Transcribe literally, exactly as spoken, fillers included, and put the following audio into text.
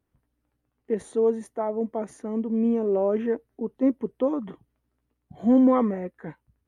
Pessoas estavam passando minha loja o tempo todo, rumo a Meca.